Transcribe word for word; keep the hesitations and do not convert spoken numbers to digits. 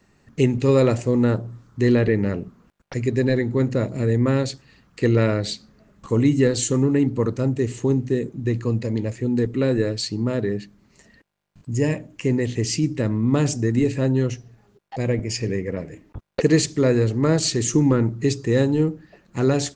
en toda la zona del Arenal. Hay que tener en cuenta, además, que las colillas son una importante fuente de contaminación de playas y mares, ya que necesitan más de diez años para que se degrade. Tres playas más se suman este año a las